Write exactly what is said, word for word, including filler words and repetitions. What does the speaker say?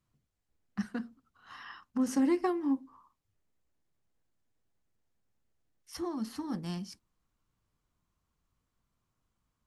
もうそれがもう、そうそうね。